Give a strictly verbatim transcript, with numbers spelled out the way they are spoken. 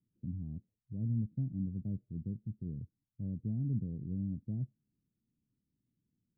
and hat right on the front end of a bicycle built for four, while a blonde adult wearing a black